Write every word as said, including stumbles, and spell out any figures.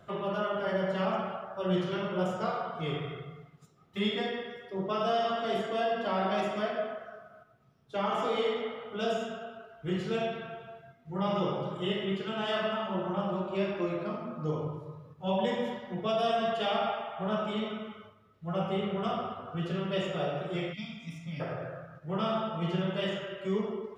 उपादान आपका आएगा चार और विचलन प्लस का एक। ठीक है, तो उपादान आपका स्क्वायर चार का स्क्वायर चार सौ एक प्लस विचलन गुणा दो, तो एक विचलन आया अपना और गुणा दो किया तो एकम दो। ऑब्लिक उपादान चार गुणा तीन गुणा तीन गुणा विचलन का स्क्वायर, तो एक के स्क्वायर गुणा विचलन का क्यूब